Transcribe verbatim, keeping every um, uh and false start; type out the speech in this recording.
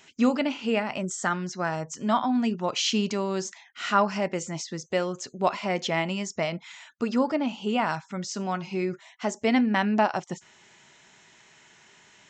You're going to hear in Sam's words not only what she does, how her business was built, what her journey has been, but you're going to hear from someone who has been a member of the